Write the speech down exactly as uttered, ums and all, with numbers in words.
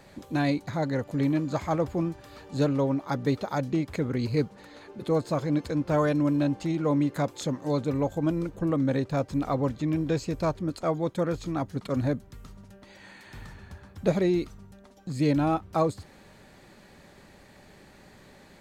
ናይ ሃገር ኩሊንን ዝሓለፉን ዘለውን ዓበይቲ ዓዲ ክብሪ ይህብ ብተወሳኺ ንጥንታውያን ወነንቲ ሎሚ ካብ ትሰምዕዎ ዘለኹምን ኩሎም መሬታትን ኣቦርጂንን ደሴታት መጻወ ቶረስን ኣፍልጦን ህብ ድሕሪ ዜና ኣውስ